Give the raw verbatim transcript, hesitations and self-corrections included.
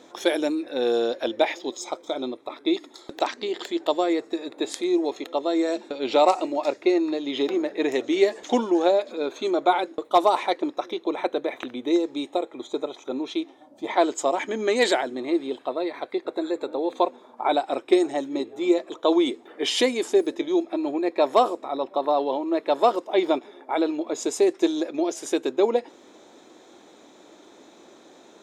فعلا البحث وتستحق فعلا التحقيق التحقيق في قضايا التسفير وفي قضايا جرائم وأركان لجريمة إرهابية، كلها فيما بعد قضاء حاكم التحقيق ولا حتى باحث البداية بترك الأستاذ راشد الغنوشي في حالة سراح، مما يجعل من هذه القضايا حقيقة لا تتوفر على أركانها المادية القوية. الشيء الثابت اليوم أن هناك ضغط على القضاء وهناك ضغط أيضا على المؤسسات مؤسسات الدولة